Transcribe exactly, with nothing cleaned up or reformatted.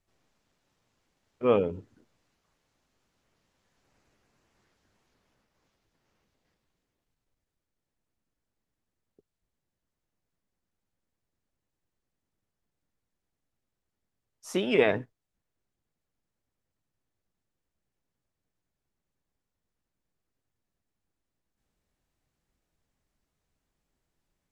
Ah, sim, é.